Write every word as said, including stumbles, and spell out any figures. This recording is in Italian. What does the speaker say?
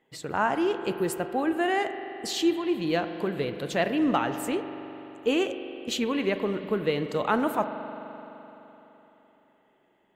solari e questa polvere scivoli via col vento, cioè rimbalzi e scivoli via col, col vento. Hanno fatto